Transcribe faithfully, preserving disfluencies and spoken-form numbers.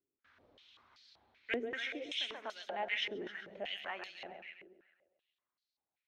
راستش خیلی سال سابقه نداشته باشم تا از ایام.